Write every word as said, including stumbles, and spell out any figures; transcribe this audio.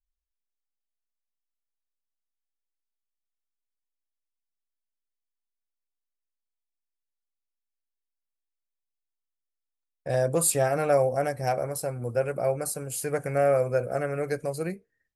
آه، بص يعني انا لو انا هبقى مثلا مدرب، او مثلا مش سيبك ان انا أبقى مدرب، انا من وجهة نظري